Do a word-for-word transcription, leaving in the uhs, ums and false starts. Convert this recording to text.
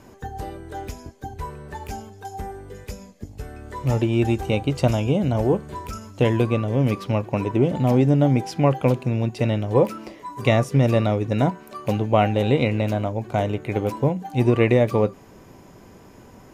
ನೋಡಿ ಈ ರೀತಿಯಾಗಿ ಚೆನ್ನಾಗಿ ನಾವು ತೆಳ್ಳಗೆ ನಾವು ಮಿಕ್ಸ್ ಮಾಡ್ಕೊಂಡಿದ್ದೀವಿ. ನಾವು ಇದನ್ನು ಮಿಕ್ಸ್ ಮಾಡ್ಕೊಳ್ಳೋಕ್ಕಿಂತ ಮುಂಚೆನೇ ನಾವು ಗ್ಯಾಸ್ ಮೇಲೆ ನಾವು ಇದನ್ನು ಒಂದು ಬಾಣಲೆಯಲ್ಲಿ ಎಣ್ಣೆನ ನಾವು ಕಾಯಲಿಕ್ಕೆ ಇಡಬೇಕು. ಇದು ರೆಡಿ ಆಗೋ